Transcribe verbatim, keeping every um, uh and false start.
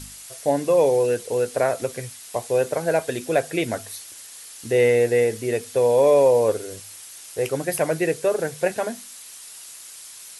fondo o, de, o detrás, lo que pasó detrás de la película Clímax, de, del director, de, ¿cómo es que se llama el director? Refréscame.